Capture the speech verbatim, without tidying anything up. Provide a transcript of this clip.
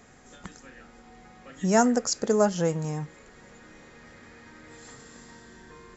яндекс приложение